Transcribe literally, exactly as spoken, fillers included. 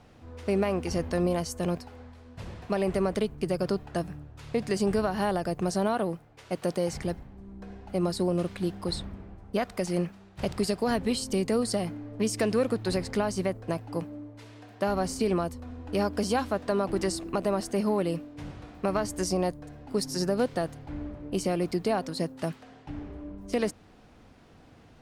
või mängis, et on minestanud. Ma olin tema trikkidega tuttav. Ütlesin kõva häälega, et ma saan aru, et ta teeskleb. Ema suunurk liikus. Jätkasin, et kui sa kohe püsti ei tõuse, viskan turgutuseks klaasi vett näkku. Ta avas silmad ja hakkas jahvatama, kuidas ma temast ei hooli. Ma vastasin, et kust sa seda võtad? Ise olid ju teaduseta. Sellest